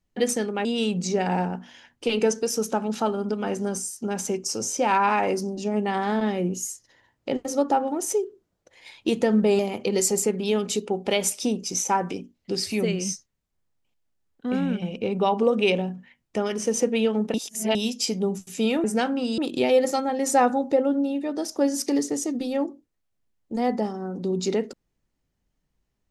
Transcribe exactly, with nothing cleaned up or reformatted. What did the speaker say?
aparecendo mais mídia, quem que as pessoas estavam falando mais nas, nas redes sociais, nos jornais. Eles votavam assim. E também é, eles recebiam, tipo, press kit, sabe? Dos Sei. filmes. Ah, É, é igual blogueira. Então, eles recebiam um press kit do filme na mídia, e aí eles analisavam pelo nível das coisas que eles recebiam, né, da, do diretor.